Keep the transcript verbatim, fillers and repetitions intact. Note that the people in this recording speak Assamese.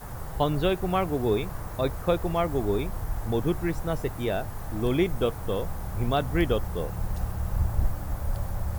সঞ্জয় কুমাৰ গগৈ, অক্ষয় কুমাৰ গগৈ, মধুতৃষ্ণা চেতিয়া, ললিত দত্ত, হিমাদ্ৰী দত্ত